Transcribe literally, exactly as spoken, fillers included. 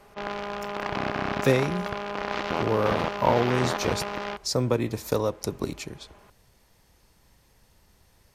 They were always just somebody to fill up the bleachers.